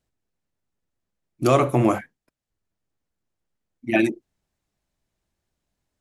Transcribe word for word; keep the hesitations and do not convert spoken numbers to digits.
ده رقم واحد. يعني